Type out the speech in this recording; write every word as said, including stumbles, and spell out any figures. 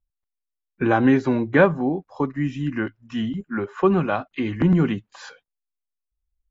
La maison Gaveau produisit le Die, le Phonola et l'Uniolitz.